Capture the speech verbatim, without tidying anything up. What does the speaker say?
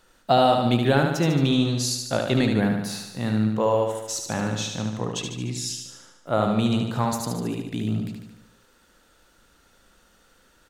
Uh, migrante means uh, immigrant in both Spanish and Portuguese, uh, meaning constantly being